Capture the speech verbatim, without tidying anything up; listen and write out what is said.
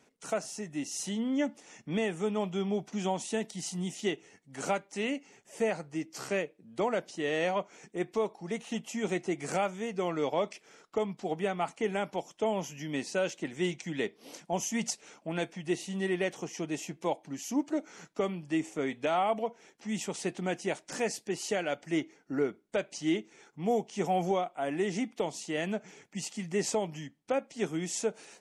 tracer des signes, mais venant de mots plus anciens qui signifiaient gratter, faire des traits dans la pierre, époque où l'écriture était gravée dans le roc, comme pour bien marquer l'importance du message qu'elle véhiculait. Ensuite, on a pu dessiner les lettres sur des supports plus souples, comme des feuilles d'arbre, puis sur cette matière très spéciale appelée le papier, mot qui renvoie à l'Égypte ancienne, puisqu'il descend du papyrus,